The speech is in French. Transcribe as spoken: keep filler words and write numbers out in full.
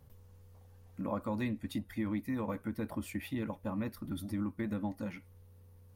Leur accorder une petite priorité aurait peut-être suffi à leur permettre de se développer davantage.